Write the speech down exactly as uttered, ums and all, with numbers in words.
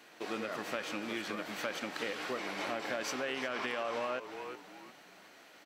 than the professional, using the professional kit. Okay, so there you go, D I Y.